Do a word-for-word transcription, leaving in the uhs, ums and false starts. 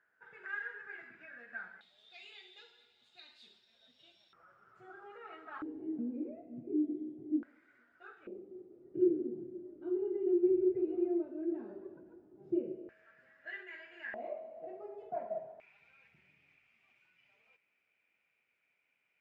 ഞാനൊന്ന് പഠിപ്പിക്കരുത് കേട്ടോ. കൈ രണ്ടും സ്റ്റാച്ചു. ചെറുതോടെ വേണ്ട. ഒരു മെലഡിയാണ്, ഒരു കുഞ്ഞിപ്പാട്ട്.